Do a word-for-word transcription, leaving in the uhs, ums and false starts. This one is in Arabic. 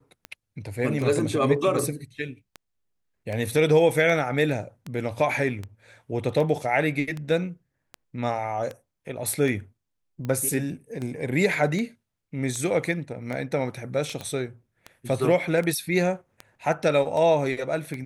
انت ما فاهمني؟ انت ما انت ما لازم تبقى شمتش بس بتجرب. في تشيل. يعني افترض هو فعلا عاملها بنقاء حلو وتطابق عالي جدا مع الاصليه، بس مم. ال ال الريحه دي مش ذوقك انت، ما انت ما بتحبهاش شخصيا، بالظبط. فتروح لابس فيها. حتى لو اه هي ب ألف